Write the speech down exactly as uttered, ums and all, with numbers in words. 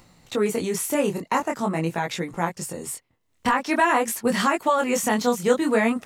Factories that use safe and ethical manufacturing practices. Pack your bags with high-quality essentials you'll be wearing